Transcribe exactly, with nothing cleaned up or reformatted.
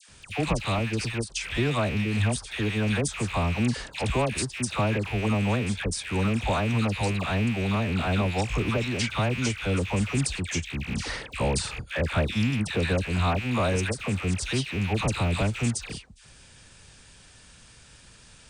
Wuppertal wird es jetzt schwerer, in den Herbstferien wegzufahren. Auch dort ist die Zahl der Corona-Neuinfektionen pro hunderttausend Einwohner in einer Woche über die entscheidende Schwelle von fünfzig gestiegen. Laut R K I liegt der Wert in Hagen bei sechsundfünfzig, in Wuppertal bei fünfzig.